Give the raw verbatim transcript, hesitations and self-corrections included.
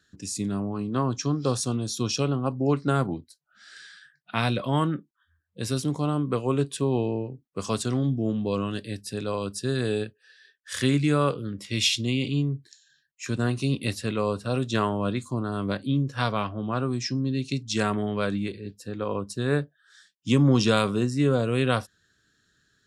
سینما اینا، چون داستان سوشال انقدر بولد نبود. الان احساس میکنم به قول تو به خاطر اون بمباران اطلاعاته خیلیا تشنه این شدن که این اطلاعات رو جمع‌آوری کنن و این توهم رو بهشون میده که جمع‌آوری اطلاعات یه مجوزیه برای رفت